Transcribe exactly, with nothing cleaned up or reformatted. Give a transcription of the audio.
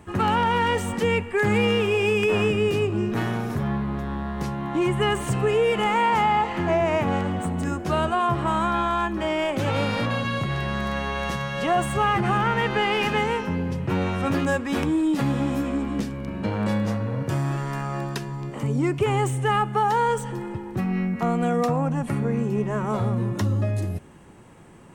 First degree, he's the sweetest to full of honey, just like honey, baby, from the bee. You can't stop us on the road to freedom.